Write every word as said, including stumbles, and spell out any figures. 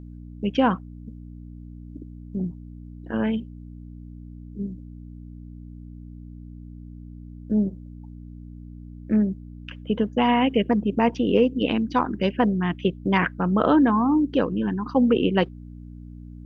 Được chưa? Ừ. Đây. Ừ. Ừ. Ừ. Thì thực ra ấy, cái phần thịt ba chỉ ấy thì em chọn cái phần mà thịt nạc và mỡ nó kiểu như là nó không bị lệch